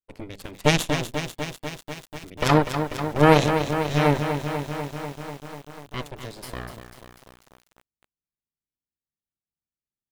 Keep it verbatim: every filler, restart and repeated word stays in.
It can be temptation, it can be doubt, worry. That's what Jesus said.